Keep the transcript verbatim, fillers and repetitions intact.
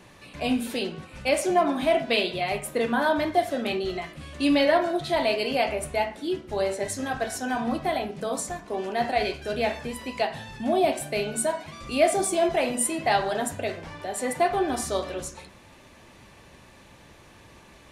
En fin, es una mujer bella, extremadamente femenina y me da mucha alegría que esté aquí, pues es una persona muy talentosa, con una trayectoria artística muy extensa y eso siempre incita a buenas preguntas. Está con nosotros